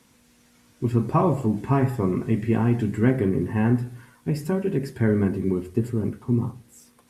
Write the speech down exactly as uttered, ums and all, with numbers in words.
With a powerful Python A P I to Dragon in hand, I started experimenting with different commands.